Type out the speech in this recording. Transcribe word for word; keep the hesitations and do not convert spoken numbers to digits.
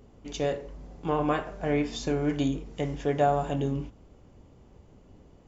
Richard, Mohamed Ariff Suradi and Firdaus Nordin.